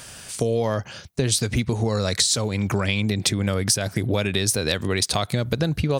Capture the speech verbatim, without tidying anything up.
for, there's the people who are like so ingrained into know exactly what it is that everybody's talking about, but then people